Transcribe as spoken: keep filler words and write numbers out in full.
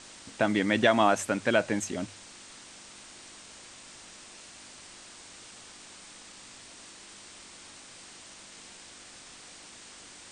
también me llama bastante la atención.